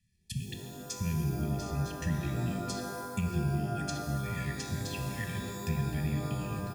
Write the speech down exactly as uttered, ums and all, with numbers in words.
Simon Willison's preview notes. Ethan Wolf is really experts rated. The NVIDIA blog.